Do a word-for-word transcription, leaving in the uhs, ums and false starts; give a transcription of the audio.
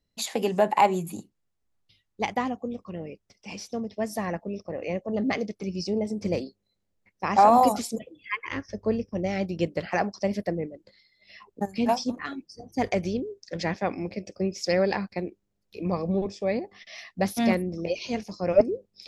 مش في جلباب ابي دي. لا ده على كل القنوات، تحس انه متوزع على كل القنوات، يعني كل لما اقلب التلفزيون لازم تلاقيه. فعارفه ممكن اه تسمعي حلقه في كل قناه عادي جدا، حلقه مختلفه تماما. وكان في بالظبط. بقى مسلسل قديم، مش عارفه ممكن تكوني تسمعيه ولا لا، هو كان مغمور شويه، بس مم. كان ليحيى الفخراني.